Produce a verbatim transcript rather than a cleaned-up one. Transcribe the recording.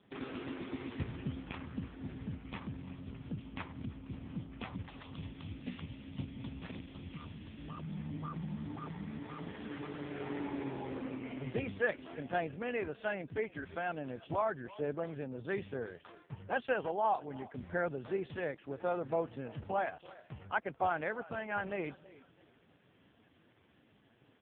Z six contains many of the same features found in its larger siblings in the Z series. That says a lot when you compare the Z six with other boats in its class. I can find everything I need